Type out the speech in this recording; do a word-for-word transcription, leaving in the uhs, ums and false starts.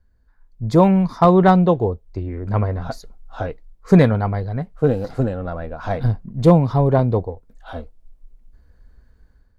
ジョン・ハウランド号っていう名前なんですよ。はい。はい、船の名前がね。船の、船の名前が。はい。ジョン・ハウランド号。はい。